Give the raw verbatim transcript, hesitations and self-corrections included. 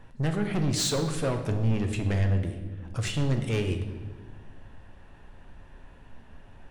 Never had he so felt the need of humanity, of human aid.